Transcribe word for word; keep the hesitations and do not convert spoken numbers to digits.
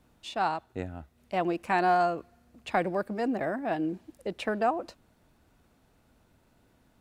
shop. Yeah. And we kind of tried to work them in there, and it turned out